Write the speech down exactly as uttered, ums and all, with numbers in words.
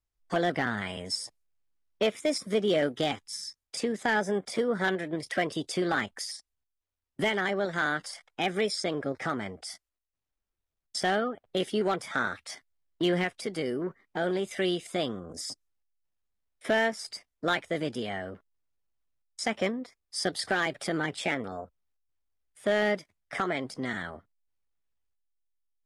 Hello guys. If this video gets two thousand two hundred twenty-two likes, then I will heart every single comment. So, if you want heart, you have to do only three things. First, like the video. Second, subscribe to my channel. Third, comment now.